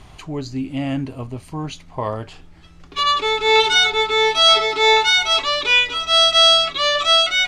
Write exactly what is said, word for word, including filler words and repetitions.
towards the end of the first part.